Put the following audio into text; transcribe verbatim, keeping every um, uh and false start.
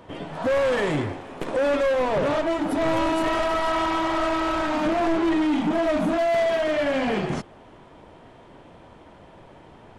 Three, uno, double time, Tony Jose.